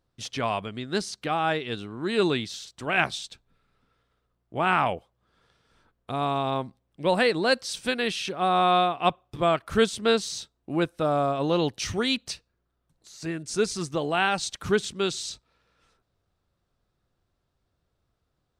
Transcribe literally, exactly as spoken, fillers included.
job. I mean, this guy is really stressed. Wow. Um, well, hey, let's finish uh, up uh, Christmas with uh, a little treat. Since this is the last Christmas